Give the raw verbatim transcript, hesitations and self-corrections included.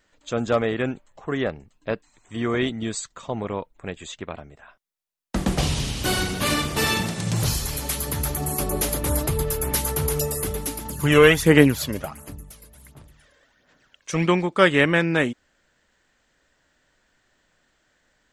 전자메일은 korean at voa news dot com으로 보내주시기 바랍니다. 브이오에이 세계 뉴스입니다. 중동 국가 예멘 내